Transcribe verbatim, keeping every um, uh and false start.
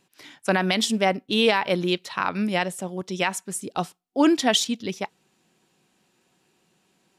sondern Menschen werden eher erlebt haben, ja, dass der rote Jaspis sie auf unterschiedliche